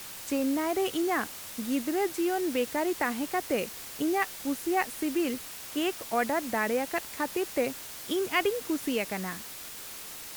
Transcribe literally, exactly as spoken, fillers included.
ᱪᱮᱱᱱᱟᱭ ᱨᱮ ᱤᱧᱟᱹᱜ ᱜᱤᱫᱽᱨᱟᱹ ᱡᱤᱭᱚᱱ ᱵᱮᱠᱟᱨᱤ ᱛᱟᱦᱮᱸ ᱠᱟᱛᱮ ᱤᱧᱟᱹᱜ ᱠᱩᱥᱤᱭᱟᱜ ᱥᱤᱵᱤᱞ ᱠᱮᱠ ᱚᱨᱰᱟᱨ ᱫᱟᱲᱮᱭᱟᱠᱟᱫ ᱠᱷᱟᱹᱛᱤᱨᱛᱮ ᱤᱧ ᱟᱹᱰᱤᱧ ᱠᱩᱥᱤ ᱟᱠᱟᱱᱟ ᱾